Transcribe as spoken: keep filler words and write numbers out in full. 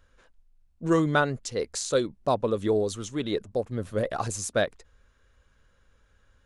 romantic soap bubble of yours was really at the bottom of it, I suspect.